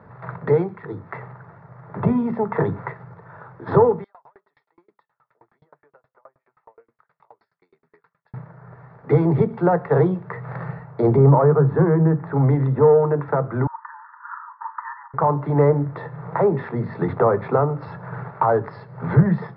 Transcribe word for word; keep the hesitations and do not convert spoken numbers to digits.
Den Krieg, diesen Krieg, so wie er heute steht und wie er für das deutsche Volk ausgehen wird. Den Hitlerkrieg, in dem eure Söhne zu Millionen verbluten und der den Kontinent, einschließlich Deutschlands, als Wüste